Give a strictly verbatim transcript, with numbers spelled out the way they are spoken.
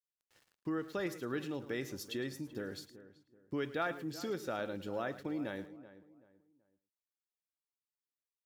who replaced original bassist Jason Thirst, who had died from suicide on July twenty-ninth,